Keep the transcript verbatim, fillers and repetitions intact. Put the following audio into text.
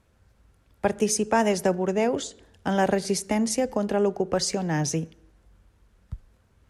Participà des de Bordeus en la resistència contra l'ocupació nazi.